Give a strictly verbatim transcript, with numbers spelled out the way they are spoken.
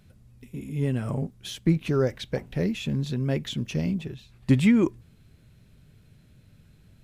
you know, speak your expectations and make some changes. Did you